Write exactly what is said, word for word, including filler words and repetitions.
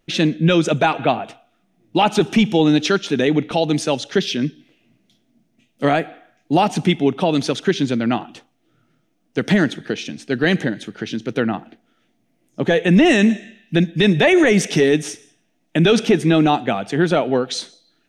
knows about God. Lots of people in the church today would call themselves Christian, all right? Lots of people would call themselves Christians and they're not. Their parents were Christians, their grandparents were Christians, but they're not. Okay, and then, then, then they raise kids and those kids know not God. So here's how it works.